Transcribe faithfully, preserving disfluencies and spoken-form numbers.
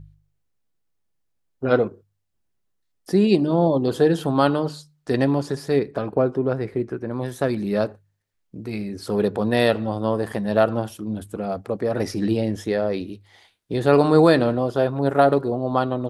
Claro. Sí, no, los seres humanos tenemos ese, tal cual tú lo has descrito, tenemos esa habilidad de sobreponernos, ¿no? De generarnos nuestra propia resiliencia y, y es algo muy bueno, ¿no? O sea, es muy raro que un humano no